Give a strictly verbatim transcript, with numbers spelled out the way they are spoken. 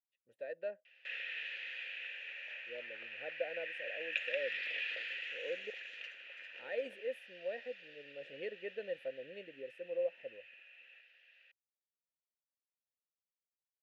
مستعدة؟ يلا بينا. هبدأ أنا بسأل أول سؤال وأقول لي عايز اسم واحد من المشاهير جدا الفنانين اللي بيرسموا لوح حلوة.